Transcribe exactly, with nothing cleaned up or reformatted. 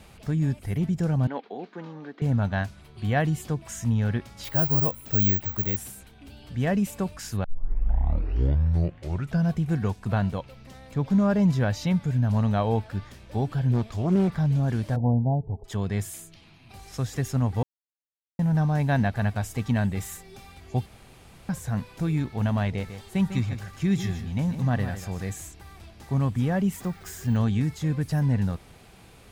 というテレビドラマのオープニングテーマがビアリストックスによる近頃という曲です。ビアリストックスはオルタナティブロックバンド。曲のアレンジはシンプルなものが多く、ボーカルの透明感のある歌声が特徴です。そしてそのボーカルの名前がなかなか素敵なんです。ホッカさんというお名前でせんきゅうひゃくきゅうじゅうにねん生まれだそうです。このビアリストックスの YouTube チャンネルの